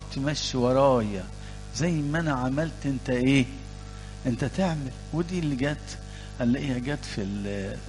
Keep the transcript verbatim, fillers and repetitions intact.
تمشي ورايا زي ما انا عملت انت ايه انت تعمل. ودي اللي جت هنلاقيها جت في